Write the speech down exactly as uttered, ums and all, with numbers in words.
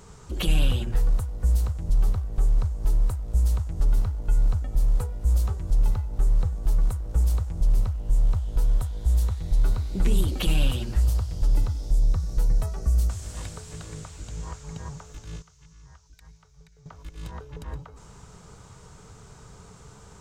Game. B game.